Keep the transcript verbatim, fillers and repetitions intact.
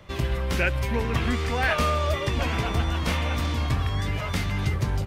That's bulletproof glass.